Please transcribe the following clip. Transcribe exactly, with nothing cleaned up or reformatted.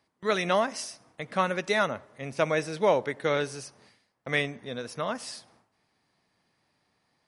really nice and kind of a downer in some ways as well, because, I mean, you know, it's nice.